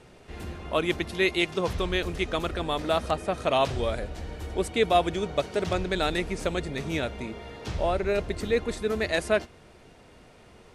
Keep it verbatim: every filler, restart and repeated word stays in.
और ये पिछले एक दो हफ्तों में उनकी कमर का मामला खासा ख़राब हुआ है। उसके बावजूद बख्तरबंद में लाने की समझ नहीं आती और पिछले कुछ दिनों में ऐसा